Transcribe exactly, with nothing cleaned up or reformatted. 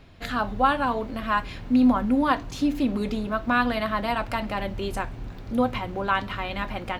ค่ะเพราะว่าเรานะคะมีหมอนวดที่ฝีมือดีมากๆเลยนะคะได้รับการการันตีจากนวดแผนโบราณไทยนะแผนการ